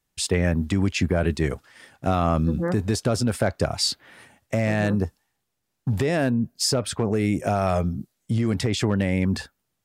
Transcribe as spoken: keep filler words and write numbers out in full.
stand, do what you got to do. Um, mm-hmm. th- this doesn't affect us. And mm-hmm. then subsequently, um, you and Tayshia were named